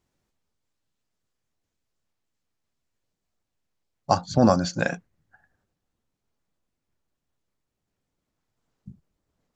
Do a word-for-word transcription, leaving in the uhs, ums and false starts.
あ、そうなんですね。